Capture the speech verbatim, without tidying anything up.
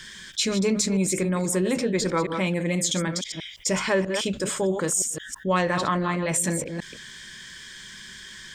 tuned into music and knows a little bit about playing of an instrument to help keep the focus while that online lesson